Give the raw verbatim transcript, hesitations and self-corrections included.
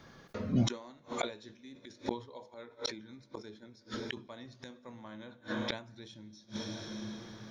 John allegedly disposed of her children's possessions to punish them for minor transgressions.